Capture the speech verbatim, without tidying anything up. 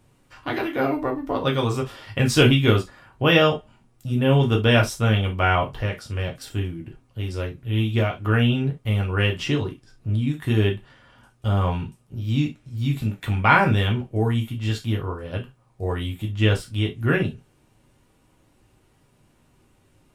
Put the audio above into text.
I gotta go, blah, blah, blah, like all this stuff. And so he goes, well, you know the best thing about Tex-Mex food? He's like, you got green and red chilies. You could, um, you you can combine them, or you could just get red, or you could just get green.